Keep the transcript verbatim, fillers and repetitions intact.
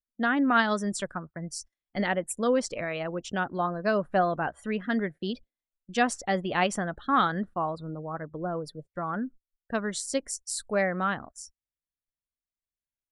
nine miles in circumference, and at its lowest area, which not long ago fell about three hundred feet, just as the ice on a pond falls when the water below is withdrawn, covers six square miles.